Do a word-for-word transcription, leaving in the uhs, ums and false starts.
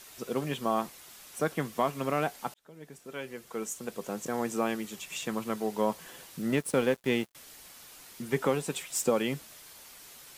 również ma całkiem ważną rolę, aczkolwiek jest to trochę wykorzystany potencjał moim zdaniem i rzeczywiście można było go nieco lepiej wykorzystać w historii.